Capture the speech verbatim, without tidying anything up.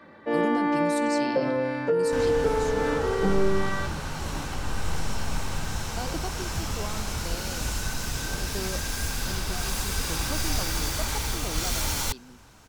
여름은 빙수지. 빙수지, 빙수. 나도 팥빙수 좋아하는데 그 아니 거기 그 그 터진다고 떡 같은 거 올라가는 게 있는